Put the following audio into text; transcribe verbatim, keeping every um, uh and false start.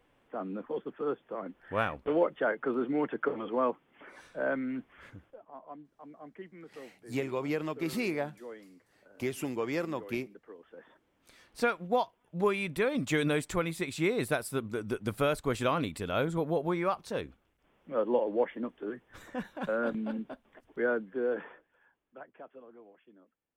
than there was the first time. Wow. So watch out, because there's more to come as well. Um, I'm, I'm, I'm keeping myself busy. Y el gobierno que llega, que es un gobierno que... So what were you doing during those twenty-six years? That's the the, the first question I need to know. Is what, what were you up to? Well, a lot of washing up to do. um, we had uh, that catalogue of washing up.